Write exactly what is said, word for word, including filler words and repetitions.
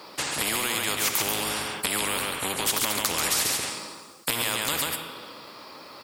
Юра идет в школу, Юра в выпускном классе. И ни одной